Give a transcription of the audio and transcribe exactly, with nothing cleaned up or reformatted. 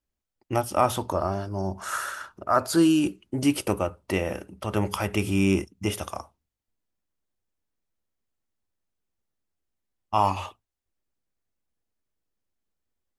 夏、あ、そっか、あの、暑い時期とかってとても快適でしたか？あ